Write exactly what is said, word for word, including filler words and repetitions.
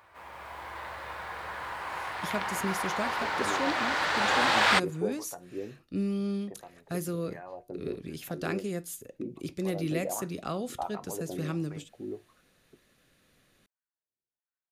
Ich habe das nicht so stark, ich habe das schon auch, ich bin schon auch nervös. Also ich verdanke jetzt, ich bin ja die Letzte, die auftritt, das heißt, wir haben eine bestimmte